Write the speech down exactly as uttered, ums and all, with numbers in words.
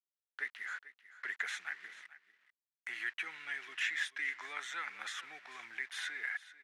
таких прикосновений. Ее темные лучистые глаза на смуглом лице